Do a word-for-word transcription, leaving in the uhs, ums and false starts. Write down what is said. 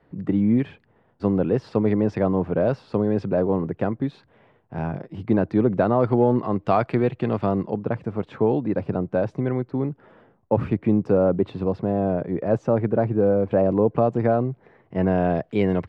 drie uur zonder les. Sommige mensen gaan over huis, sommige mensen blijven gewoon op de campus. Uh, je kunt natuurlijk dan al gewoon aan taken werken of aan opdrachten voor school, die dat je dan thuis niet meer moet doen. Of je kunt uh, een beetje zoals mij uh, je uitstelgedrag de vrije loop laten gaan en uh, één op